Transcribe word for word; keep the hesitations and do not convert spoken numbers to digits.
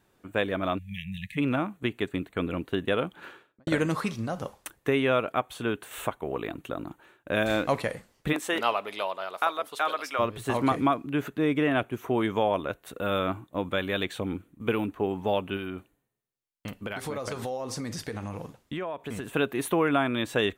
välja mellan män eller kvinna, vilket vi inte kunde de tidigare. Gör det någon skillnad då? Det gör absolut fuck all egentligen. Eh, Okej. Okay. Princip, alla blir glada i alla fall. Alla, alla blir glada, precis. Okay. Man, man, du, det är grejen att du får ju valet uh, att välja liksom, beroende på vad du... Mm. Du får alltså själv. Val som inte spelar någon roll. Ja, precis. Mm. För att i storylinen i sig